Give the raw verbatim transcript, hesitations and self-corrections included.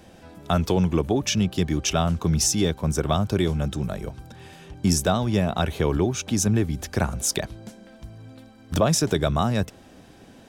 Anton Globovčnik je bil član komisije konzervatorjev na Dunaju. Izdal je arheološki zemljevid Kranjske. dvajsetega maja